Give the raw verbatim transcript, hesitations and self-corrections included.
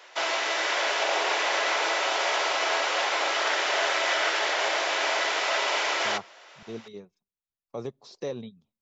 Tá, beleza. Fazer costelinha.